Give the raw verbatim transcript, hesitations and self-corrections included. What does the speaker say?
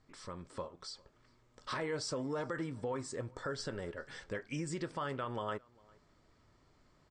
from folks. Hire a celebrity voice impersonator. They're easy to find online.